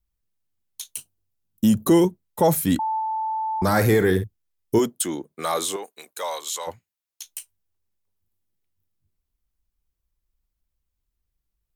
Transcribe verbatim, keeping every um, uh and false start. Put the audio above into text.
Iko kọfị n'ahịrị otu n'azụ nke ọzọ.